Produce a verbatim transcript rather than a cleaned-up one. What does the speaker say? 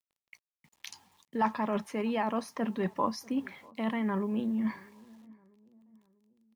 La carrozzeria roadster due posti era in alluminio.